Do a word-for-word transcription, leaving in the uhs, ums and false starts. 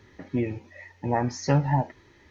you, and I'm so happy.